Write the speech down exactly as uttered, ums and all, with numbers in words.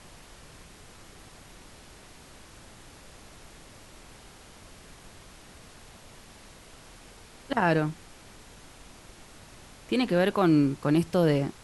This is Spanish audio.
Claro, tiene que ver con, con esto de,